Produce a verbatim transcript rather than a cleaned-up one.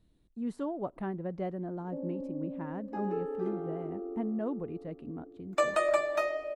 You saw what kind of a dead and alive meeting we had, only a few there, and nobody taking much interest.